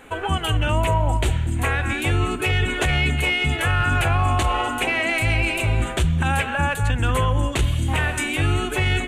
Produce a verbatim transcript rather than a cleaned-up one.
I wanna know, have you been making out okay? I'd like to know, have you been